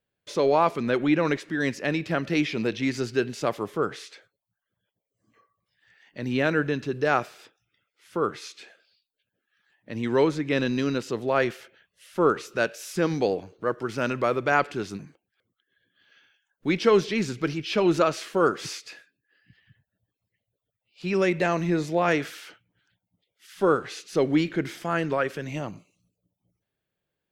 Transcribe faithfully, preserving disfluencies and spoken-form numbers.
so often that we don't experience any temptation that Jesus didn't suffer first. And he entered into death first. And he rose again in newness of life first. That symbol represented by the baptism. We chose Jesus, but he chose us first. He laid down his life first so we could find life in him.